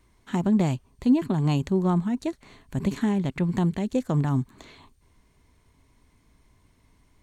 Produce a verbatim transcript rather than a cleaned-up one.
hai vấn đề. Thứ nhất là ngày thu gom hóa chất và thứ hai là trung tâm tái chế cộng đồng.